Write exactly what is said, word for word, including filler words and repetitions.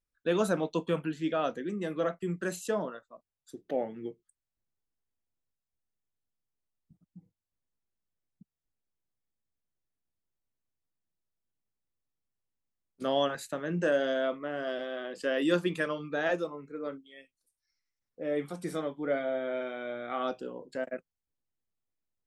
le cose molto più amplificate, quindi ancora più impressione fa, suppongo. No, onestamente a me, cioè io finché non vedo non credo a niente. Eh, infatti sono pure ateo, cioè